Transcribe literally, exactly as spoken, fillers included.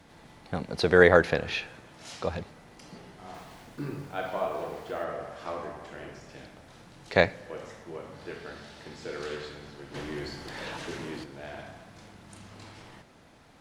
Um, it's a very hard finish. Go ahead. Uh, I bought a little jar of powdered Trains tin. Okay. What's, what different considerations would you use, would you use in that?